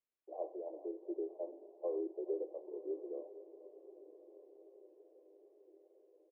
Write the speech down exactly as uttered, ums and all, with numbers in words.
help you on a bridge to do some, or at least they did a couple of years ago.